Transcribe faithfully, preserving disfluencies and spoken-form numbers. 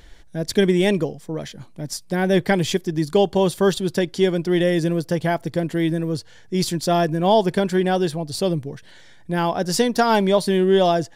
That's going to be the end goal for Russia. That's now they've kind of shifted these goalposts. First it was take Kiev in three days, then it was take half the country, then it was the eastern side, and then all the country. Now they just want the southern portion. Now, at the same time, you also need to realize